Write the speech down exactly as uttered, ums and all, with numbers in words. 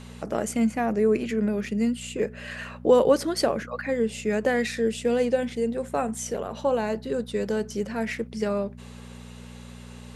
到线下的，因为我一直没有时间去。我我从小时候开始学，但是学了一段时间就放弃了。后来就又觉得吉他是比较